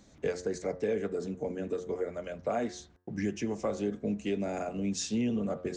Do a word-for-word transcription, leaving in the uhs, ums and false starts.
esta estratégia das encomendas governamentais, o objetivo é fazer com que na, no ensino, na pesquisa,